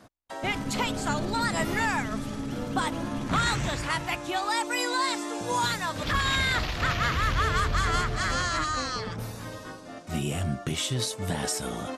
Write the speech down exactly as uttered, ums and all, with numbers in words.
It takes a lot of nerve, but I'll just have to kill every last one of them. The ambitious vassal.